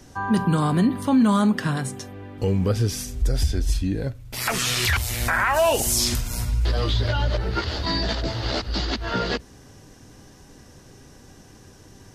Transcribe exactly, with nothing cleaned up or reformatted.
Mit Norman vom Normcast. Und was ist das jetzt hier? Au!